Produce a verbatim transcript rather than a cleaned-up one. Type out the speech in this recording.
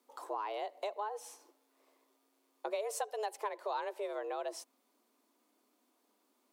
quiet it was. Okay, here's something that's kind of cool. I don't know if you've ever noticed.